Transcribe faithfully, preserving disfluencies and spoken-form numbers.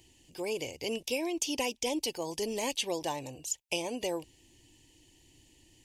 graded and guaranteed identical to natural diamonds. And they're